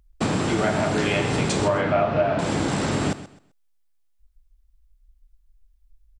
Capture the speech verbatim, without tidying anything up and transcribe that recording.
You won't have really anything to worry about there.